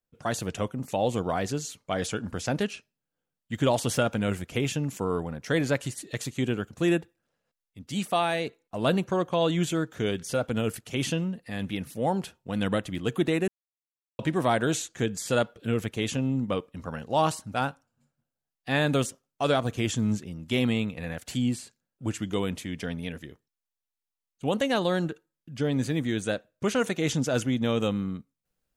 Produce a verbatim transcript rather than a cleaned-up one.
the price of a token falls or rises by a certain percentage. You could also set up a notification for when a trade is ex- executed or completed. In DeFi, a lending protocol user could set up a notification and be informed when they're about to be liquidated. L P providers could set up a notification about impermanent loss and that. And there's other applications in gaming and N F Ts, which we go into during the interview. So one thing I learned during this interview is that push notifications as we know them